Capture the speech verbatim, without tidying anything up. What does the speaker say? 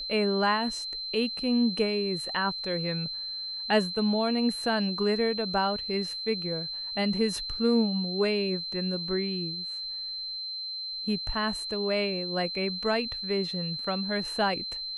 a last aching gaze after him, as the morning sun glittered about his figure and his plume waved in the breeze. He passed away like a bright vision from her sight,